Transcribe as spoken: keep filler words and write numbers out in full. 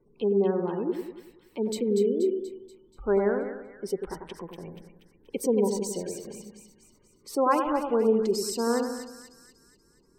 in their life. And to me, prayer is a practical thing. It's a necessary thing. So I help women discern